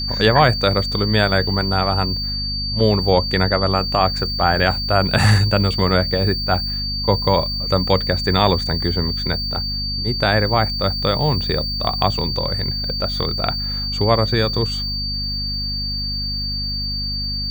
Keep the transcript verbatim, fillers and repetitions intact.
Ja vaihtoehdosta tuli mieleen, kun mennään vähän moonwalkina, kävellään taaksepäin, ja tämän, tämän olisi voinut ehkä esittää koko tämän podcastin alustan kysymyksen, että mitä eri vaihtoehtoja on sijoittaa asuntoihin. Että tässä oli tämä suora sijoitus,